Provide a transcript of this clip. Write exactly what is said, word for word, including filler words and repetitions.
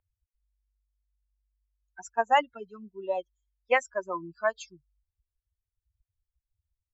А сказали, пойдем гулять. Я сказал, не хочу.